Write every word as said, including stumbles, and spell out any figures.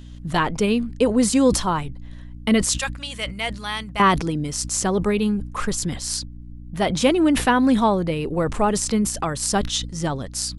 That day, it was Yuletide, and it struck me that Ned Land badly missed celebrating Christmas. That genuine family holiday where Protestants are such zealots.